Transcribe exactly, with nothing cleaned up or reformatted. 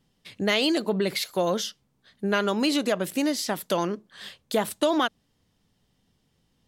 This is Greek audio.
να είναι κομπλεξικός, να νομίζει ότι απευθύνεσαι σε αυτόν και αυτόματα